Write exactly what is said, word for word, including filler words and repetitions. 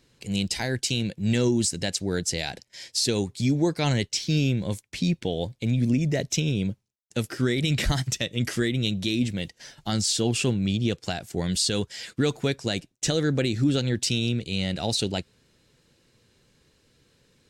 and the entire team knows that that's where it's at. So you work on a team of people and you lead that team of creating content and creating engagement on social media platforms. So real quick, like tell everybody who's on your team and also like